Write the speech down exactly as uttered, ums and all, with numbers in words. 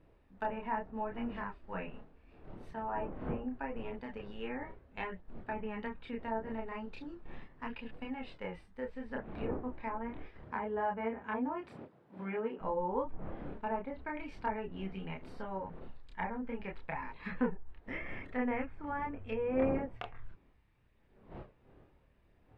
but it has more than halfway. So I think by the end of the year, and by the end of two thousand nineteen, I could finish this. This is a beautiful palette. I love it. I know it's really old, but I just barely started using it, so I don't think it's bad. The next one is